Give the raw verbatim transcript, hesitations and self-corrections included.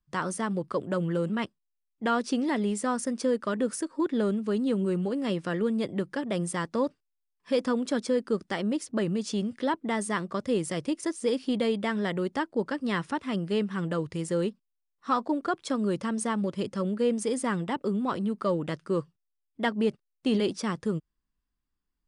tạo ra một cộng đồng lớn mạnh. Đó chính là lý do sân chơi có được sức hút lớn với nhiều người mỗi ngày và luôn nhận được các đánh giá tốt. Hệ thống trò chơi cược tại Mix bảy mươi chín Club đa dạng có thể giải thích rất dễ khi đây đang là đối tác của các nhà phát hành game hàng đầu thế giới. Họ cung cấp cho người tham gia một hệ thống game dễ dàng đáp ứng mọi nhu cầu đặt cược. Đặc biệt, tỷ lệ trả thưởng